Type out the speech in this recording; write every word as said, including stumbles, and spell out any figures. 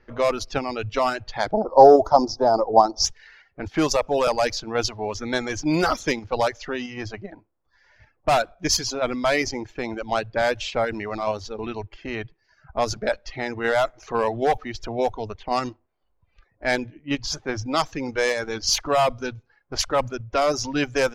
God has turned on a giant tap and it all comes down at once and fills up all our lakes and reservoirs, and then there's nothing for like three years again. But this is an amazing thing that my dad showed me when I was a little kid. I was about ten. We were out for a walk. We used to walk all the time. And you just, there's nothing there. There's scrub, the, the scrub that does live there,